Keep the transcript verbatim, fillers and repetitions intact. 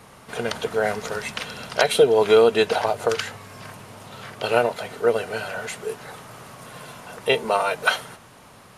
connect the ground first. Actually, we'll go did the hot first, but I don't think it really matters, but it might.